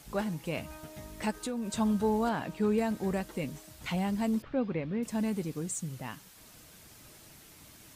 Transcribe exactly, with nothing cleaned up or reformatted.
과 함께 각종 정보와 교양 오락 등 다양한 프로그램을 전해드리고 있습니다.